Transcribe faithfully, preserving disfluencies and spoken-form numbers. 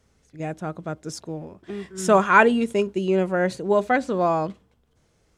We got to talk about the school. Mm-hmm. So how do you think the university, well, first of all,